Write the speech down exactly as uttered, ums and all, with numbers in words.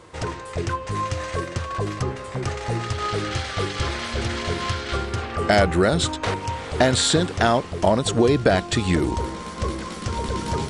addressed, and sent out on its way back to you.